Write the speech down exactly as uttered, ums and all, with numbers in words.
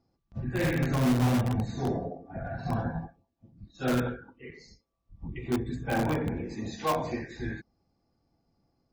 The thing is on the one floor at that time. So it's, if you'll just bear with me, it's instructive to